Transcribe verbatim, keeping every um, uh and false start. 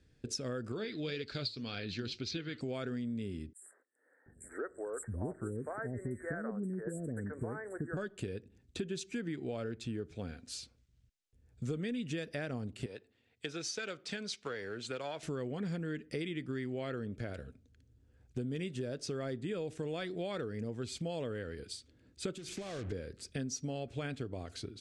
It's a great way to customize your specific watering needs. DripWorks offers five unique add-on kits to combine with your Part Kit to distribute water to your plants. The Mini-Jet add-on kit is a set of ten sprayers that offer a one hundred eighty degree watering pattern. The Mini-Jets are ideal for light watering over smaller areas, such as flower beds and small planter boxes.